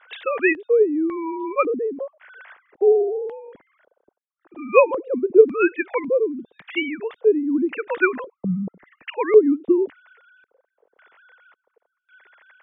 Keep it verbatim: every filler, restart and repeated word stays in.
Vad man kan bedöma utifrån vad de skriver så är det olika personer. Har du just så?